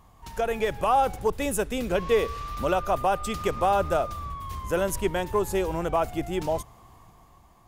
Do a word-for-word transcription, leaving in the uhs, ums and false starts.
करेंगे बात वो तीन से तीन घंटे मुलाकात बातचीत के बाद ज़ेलेंस्की मैक्रों से उन्होंने बात की थी।